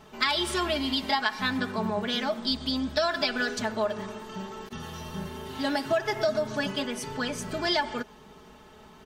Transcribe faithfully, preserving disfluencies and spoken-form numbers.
Ahí sobreviví trabajando como obrero y pintor de brocha gorda. Lo mejor de todo fue que después tuve la oportunidad